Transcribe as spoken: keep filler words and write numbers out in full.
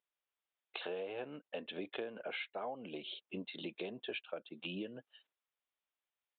Krähen entwickeln erstaunlich intelligente Strategien,